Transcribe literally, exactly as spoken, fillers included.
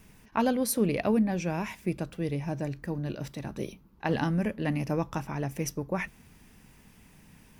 على الوصول أو النجاح في تطوير هذا الكون الافتراضي. الأمر لن يتوقف على فيسبوك وحده،